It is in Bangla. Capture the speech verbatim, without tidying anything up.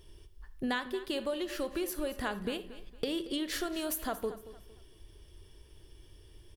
নাকি কেবলই শোপিস হয়ে থাকবে এই ঈর্ষণীয় স্থাপত্য?